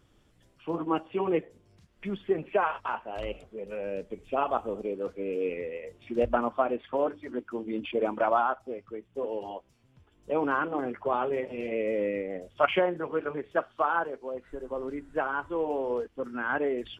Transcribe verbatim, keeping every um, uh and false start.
formazione più sensata eh, per, per sabato. Credo che si debbano fare sforzi per convincere Amrabat, e questo è un anno nel quale eh, facendo quello che sa fare può essere valorizzato e tornare su